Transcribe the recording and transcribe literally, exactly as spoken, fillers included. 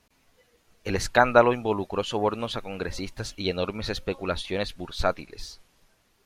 El escándalo involucró sobornos a congresistas y enormes especulaciones bursátiles.